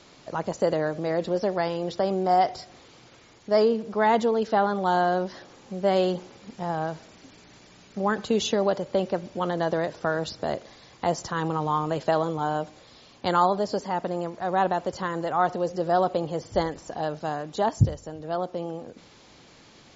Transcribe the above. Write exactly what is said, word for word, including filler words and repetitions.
like I said, their marriage was arranged. They met. They gradually fell in love. They uh, weren't too sure what to think of one another at first, but as time went along, they fell in love. And all of this was happening right about the time that Arthur was developing his sense of uh, justice and developing